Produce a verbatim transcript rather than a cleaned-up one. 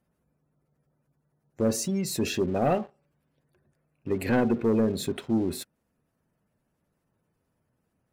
Voici ce schéma. Les grains de pollen se trouvent